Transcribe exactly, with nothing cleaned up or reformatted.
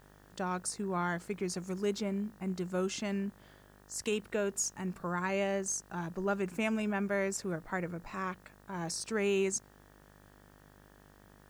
dogs who are figures of religion and devotion, scapegoats and pariahs, uh, beloved family members who are part of a pack, uh, strays.